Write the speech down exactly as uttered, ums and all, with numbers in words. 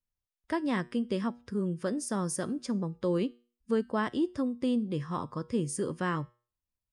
Các nhà kinh tế học thường vẫn dò dẫm trong bóng tối, với quá ít thông tin để họ có thể dựa vào.